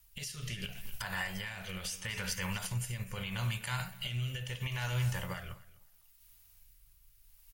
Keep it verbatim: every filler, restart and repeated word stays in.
Es útil para hallar los ceros de una función polinómica en un determinado intervalo.